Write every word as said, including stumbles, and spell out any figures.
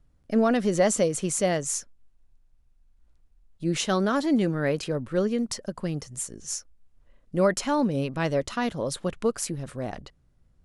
In one of his essays, he says, "You shall not enumerate your brilliant acquaintances, nor tell me by their titles what books you have read.